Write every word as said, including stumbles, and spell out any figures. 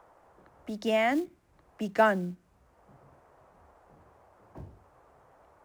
began, begun.